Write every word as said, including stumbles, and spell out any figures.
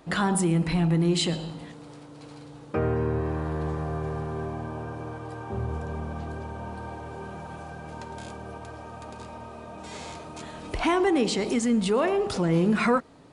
Kanzi and Pan Venetia. Pan Venetia is enjoying playing her